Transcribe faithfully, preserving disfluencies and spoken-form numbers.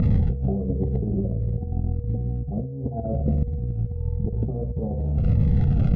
When you have the perfect